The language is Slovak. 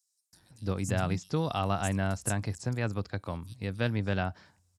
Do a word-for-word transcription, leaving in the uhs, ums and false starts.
do Idealistu, ale aj na stránke chcem viac bodka com. Je veľmi veľa